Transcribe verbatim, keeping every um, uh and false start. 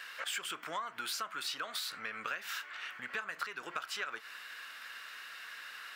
Sur ce point, de simples silences, même brefs, lui permettraient de repartir avec...